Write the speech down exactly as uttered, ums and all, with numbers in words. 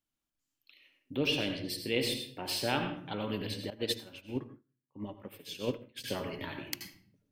Dos anys després passà a la Universitat d'Estrasburg com a professor extraordinari.